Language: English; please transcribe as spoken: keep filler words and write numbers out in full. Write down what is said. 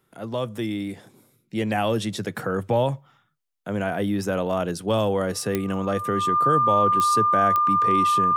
I love the the analogy to the curveball. I mean, I, I use that a lot as well, where I say, you know, when life throws you a curveball, just sit back, be patient,